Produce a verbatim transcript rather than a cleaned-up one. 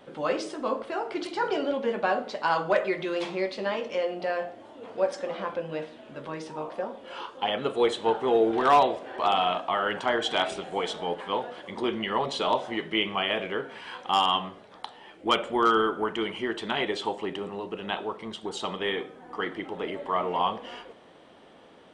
Voice of Oakville. Could you tell me a little bit about uh, what you're doing here tonight and uh, what's going to happen with the Voice of Oakville? I am the Voice of Oakville. We're all, uh, our entire staff's the Voice of Oakville, including your own self, being my editor. Um, what we're, we're doing here tonight is hopefully doing a little bit of networking with some of the great people that you've brought along.